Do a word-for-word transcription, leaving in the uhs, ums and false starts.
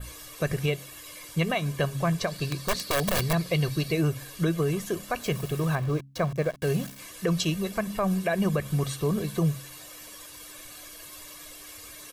và thực hiện, nhấn mạnh tầm quan trọng của nghị quyết số mười lăm N Q T U đối với sự phát triển của thủ đô Hà Nội trong giai đoạn tới. Đồng chí Nguyễn Văn Phong đã nêu bật một số nội dung